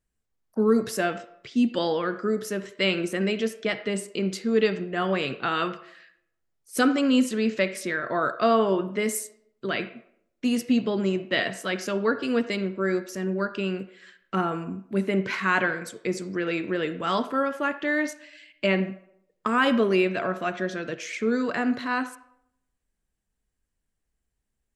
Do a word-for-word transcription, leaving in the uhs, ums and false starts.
groups of people or groups of things, and they just get this intuitive knowing of something needs to be fixed here, or, oh, this, like, these people need this. Like, so working within groups and working um, within patterns is really, really well for reflectors. And I believe that reflectors are the true empaths